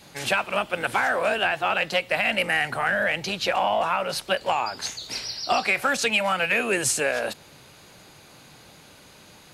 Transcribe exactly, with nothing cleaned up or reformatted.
chopping them up in the firewood, I thought I'd take the handyman corner and teach you all how to split logs. Okay, first thing you want to do is uh,